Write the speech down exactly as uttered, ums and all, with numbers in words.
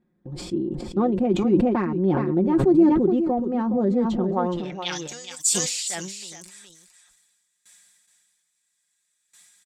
东西，然后你可以去大庙，你们家附近的土地公庙或者是城隍爷庙，就请神明